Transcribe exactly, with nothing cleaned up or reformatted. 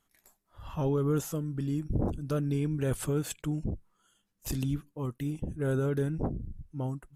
However, some believe the name refers to Slieve Aughty rather than Mount Barker.